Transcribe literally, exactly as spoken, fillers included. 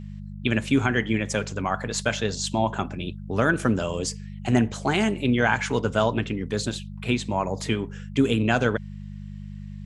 even a few hundred units out to the market, especially as a small company, learn from those, and then plan in your actual development in your business case model to do another